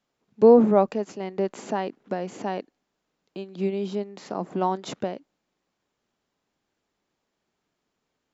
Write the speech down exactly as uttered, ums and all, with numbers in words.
both rockets landed side by side in Indonesia's of launch pad